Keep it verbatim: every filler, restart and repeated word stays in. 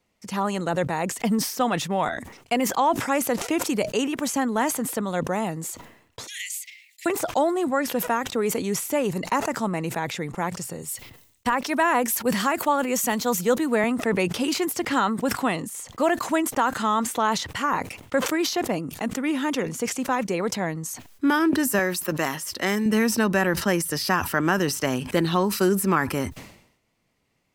Italian leather bags, and so much more. And is all priced at fifty to eighty percent less than similar brands. Plus, Quince only works with factories that use safe and ethical manufacturing practices. Pack your bags with high-quality essentials you'll be wearing for vacations to come with Quince. Go to quince.com slash pack for free shipping and three sixty-five day returns. Mom deserves the best, and there's no better place to shop for Mother's Day than Whole Foods Market.